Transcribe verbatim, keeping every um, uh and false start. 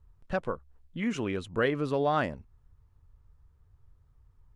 Pepper, usually as brave as a lion.